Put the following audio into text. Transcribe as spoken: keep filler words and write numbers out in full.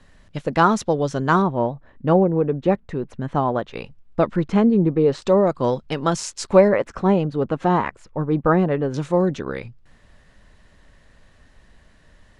If the Gospel was a novel, no one would object to its mythology. But pretending to be historical, it must square its claims with the facts, or be branded as a forgery.